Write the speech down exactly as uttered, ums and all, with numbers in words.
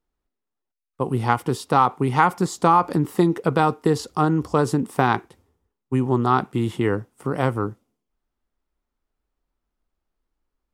But we have to stop. We have to stop and think about this unpleasant fact. We will not be here forever.